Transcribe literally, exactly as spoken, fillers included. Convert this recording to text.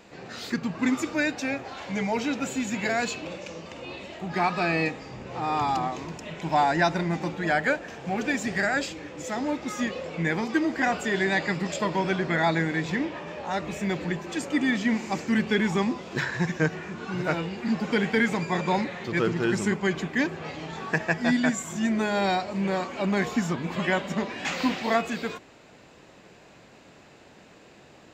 Като принципът е, че не можеш да си изиграеш кога да е а, това ядрената тояга, може да изиграеш само ако си не в демокрация или някакъв друг що-годе либерален режим, а ако си на политически режим, авторитаризъм, тоталитаризъм, пардон, ето тук сърпа и чука, или си на, на анархизъм, когато корпорациите